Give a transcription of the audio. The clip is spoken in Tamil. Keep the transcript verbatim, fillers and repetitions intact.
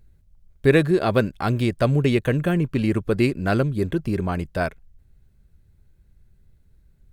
பிறகு அவன் அங்கே தம்முடைய கண்காணிப்பில் இருப்பதே நலம் என்று தீர்மானித்தார்.